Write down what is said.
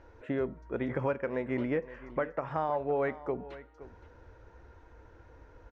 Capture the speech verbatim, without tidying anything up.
Recover करने के लिए। बट हाँ वो एक